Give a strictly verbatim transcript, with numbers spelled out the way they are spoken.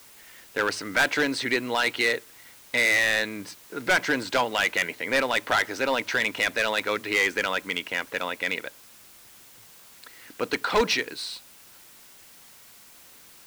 There were some veterans who didn't like it, and veterans don't like anything. They don't like practice. They don't like training camp. They don't like O T As. They don't like mini camp. They don't like any of it. But the coaches